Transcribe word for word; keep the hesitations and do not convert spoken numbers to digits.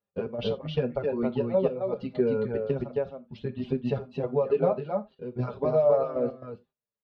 Basabisen tako egiatik betiar uste dizut ziagoa dela, behar bada